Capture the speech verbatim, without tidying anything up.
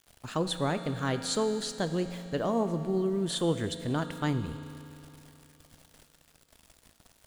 A house where I can hide so snugly that all the Boolaroo soldiers cannot find me.